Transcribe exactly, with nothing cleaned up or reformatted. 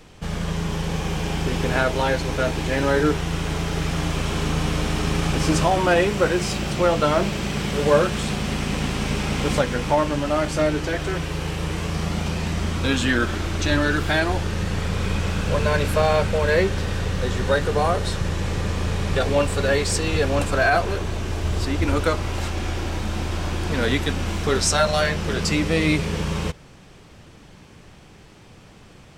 You can have lights without the generator. This is homemade, but it's, it's well done. It works. Looks like a carbon monoxide detector. There's your generator panel. one ninety-five point eight. There's your breaker box. You got one for the A C and one for the outlet. So you can hook up, you know, you could put a satellite, put a T V,